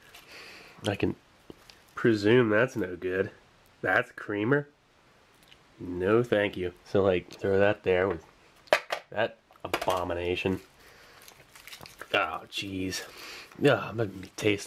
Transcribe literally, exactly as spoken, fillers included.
I can presume that's no good. That's creamer? No thank you. So like, throw that there with that abomination. Oh jeez. Yeah, I'm gonna taste